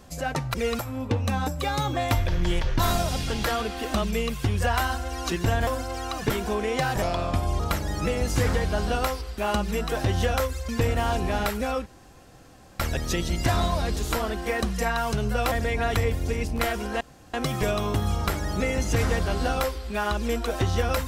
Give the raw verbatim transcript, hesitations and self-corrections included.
Sa được mềm u gồm ngà kéo mê nhẹ áo tần đau được kia ở mình phiêu ra chỉ là đâu bình khổ đi á đâu mình sẽ chạy ta lâu ngà mình trời dâu mình à ngà ngâu I chase you down, I just wanna get down and low. Hey, please never let me go. Mình sẽ chạy ta lâu ngà mình trời dâu